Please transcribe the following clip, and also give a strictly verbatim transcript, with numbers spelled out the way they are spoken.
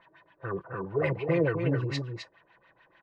her, her red hair really, really